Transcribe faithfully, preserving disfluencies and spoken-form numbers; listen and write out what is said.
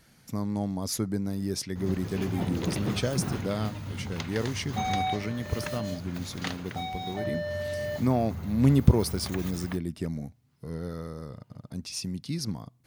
В основном, особенно если говорить о религиозной части, да, вообще о верующих, она тоже непроста, мы с Галиной сегодня об этом поговорим. Но мы не просто сегодня задели тему э, антисемитизма,